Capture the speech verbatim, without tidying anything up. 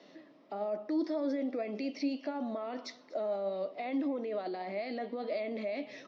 two thousand twenty three का मार्च and होने वाला है, लगभग एंड है,